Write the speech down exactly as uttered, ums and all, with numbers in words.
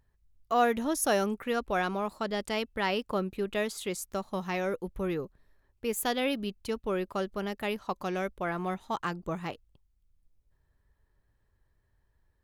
অৰ্ধস্বয়ংক্ৰিয় পৰামৰ্শদাতাই প্ৰায়ে কম্পিউটাৰ সৃষ্ট সহায়ৰ উপৰিও পেছাদাৰী বিত্তীয় পৰিকল্পনাকাৰীসকলৰ পৰামৰ্শ আগবঢ়ায়।